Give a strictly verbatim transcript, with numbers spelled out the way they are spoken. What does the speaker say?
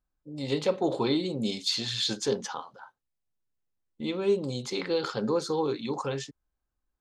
你人家不回应你其实是正常的。因为你这个很多时候有可能是